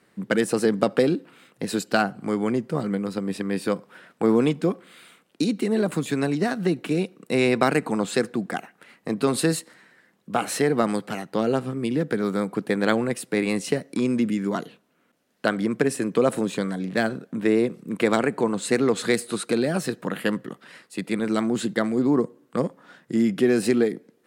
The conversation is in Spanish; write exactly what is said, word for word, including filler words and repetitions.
impresas en papel. Eso está muy bonito, al menos a mí se me hizo muy bonito. Y tiene la funcionalidad de que eh, va a reconocer tu cara. Entonces, va a ser, vamos, para toda la familia, pero tendrá una experiencia individual. También presentó la funcionalidad de que va a reconocer los gestos que le haces. Por ejemplo, si tienes la música muy duro, ¿no? Y quieres decirle,